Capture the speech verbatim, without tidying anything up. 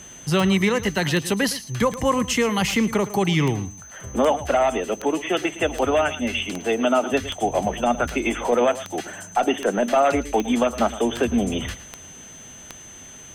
Zónní výlety, takže co bys doporučil našim krokodýlům? No právě, doporučil bych těm odvážnějším, zejména v Řecku a možná taky i v Chorvatsku, aby se nebáli podívat na sousední místa.